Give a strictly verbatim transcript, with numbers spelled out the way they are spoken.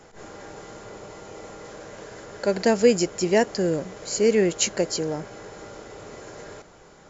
когда выйдет девятую серию чикатило